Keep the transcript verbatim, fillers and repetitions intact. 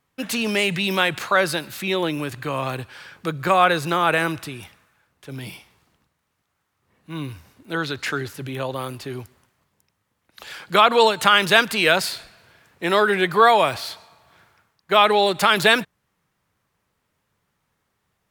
Empty may be my present feeling with God, but God is not empty to me. Hmm, there's a truth to be held on to. God will at times empty us in order to grow us. God will at times empty